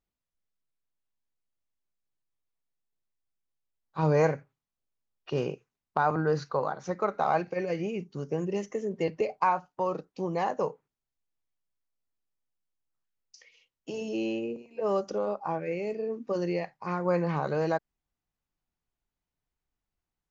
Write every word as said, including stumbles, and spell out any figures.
A ver, que Pablo Escobar se cortaba el pelo allí y tú tendrías que sentirte afortunado. Y lo otro, a ver, podría, ah, bueno, ajá, lo de la